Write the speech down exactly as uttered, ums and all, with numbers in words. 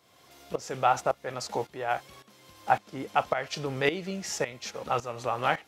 você basta apenas copiar aqui a parte do Maven Central. Nós vamos lá no